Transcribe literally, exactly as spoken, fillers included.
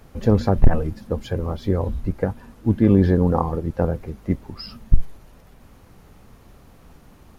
Tots els satèl·lits d'observació òptica utilitzen una òrbita d'aquest tipus.